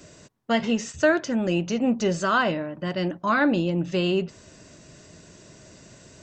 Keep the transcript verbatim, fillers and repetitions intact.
But he certainly didn't desire that an army invade